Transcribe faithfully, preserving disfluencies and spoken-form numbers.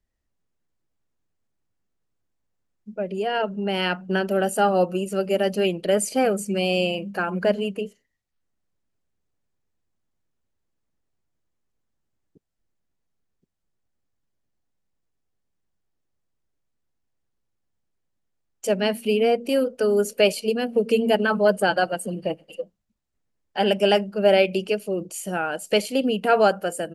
बढ़िया। अब मैं अपना थोड़ा सा हॉबीज वगैरह जो इंटरेस्ट है उसमें काम कर रही थी। जब मैं फ्री रहती हूँ तो स्पेशली मैं कुकिंग करना बहुत ज्यादा पसंद करती हूँ। अलग अलग वैरायटी के फूड्स, हाँ, स्पेशली मीठा बहुत पसंद